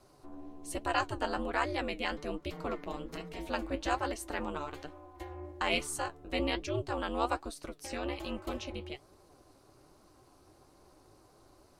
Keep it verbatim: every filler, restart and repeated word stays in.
separata dalla muraglia mediante un piccolo ponte che flanqueggiava l'estremo nord. A essa venne aggiunta una nuova costruzione in conci di pietra.